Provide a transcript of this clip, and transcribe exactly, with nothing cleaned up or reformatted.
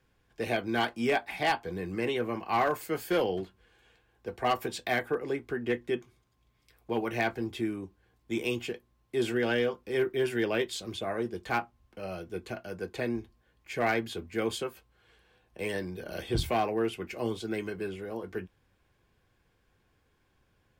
that have not yet happened, and many of them are fulfilled. The prophets accurately predicted what would happen to the ancient Israel Israelites. I'm sorry, the top, uh, the t- uh, the ten tribes of Joseph and uh, his followers, which owns the name of Israel. It pre-